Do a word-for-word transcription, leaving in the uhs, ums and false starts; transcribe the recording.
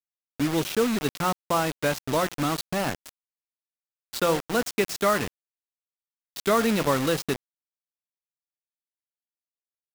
We will show you the top five best large mouse pads. So, let's get started. Starting of our list at